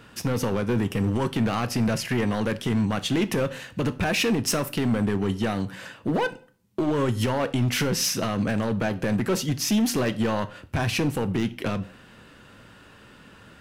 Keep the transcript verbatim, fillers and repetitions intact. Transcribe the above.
or whether they can work in the arts industry and all that came much later, but the passion itself came when they were young. What were your interests um, and all back then? Because it seems like your passion for bake uh,